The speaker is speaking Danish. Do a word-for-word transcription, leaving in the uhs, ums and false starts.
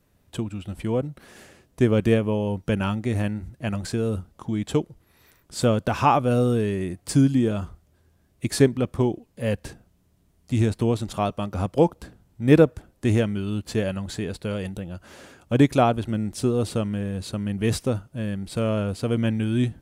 to tusind og fjorten. Det var der, hvor Bernanke han annoncerede Q E to. Så der har været øh, tidligere eksempler på, at de her store centralbanker har brugt netop det her møde til at annoncere større ændringer. Og det er klart, at hvis man sidder som, øh, som investor, øh, så, så vil man nødig